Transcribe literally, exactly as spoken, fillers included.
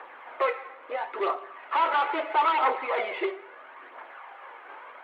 طيب يأتوا لك. هذا في السماء أو في أي شيء.